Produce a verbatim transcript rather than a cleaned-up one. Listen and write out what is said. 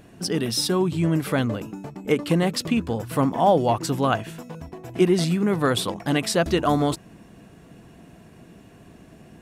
It is so human-friendly. It connects people from all walks of life. It is universal and accepted almost